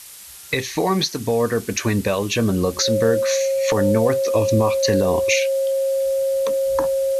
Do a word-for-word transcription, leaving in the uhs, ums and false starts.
It forms the border between Belgium and Luxembourg for north of Martelange.